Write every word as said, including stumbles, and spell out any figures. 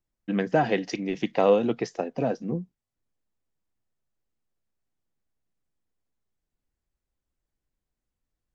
el mensaje, el significado de lo que está detrás, ¿no?